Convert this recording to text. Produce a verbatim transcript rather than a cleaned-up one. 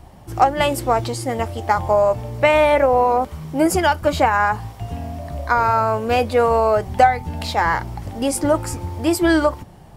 online swatches na nakita ko. Pero, nung sinuot ko siya, uh, medyo dark siya. This looks, this will look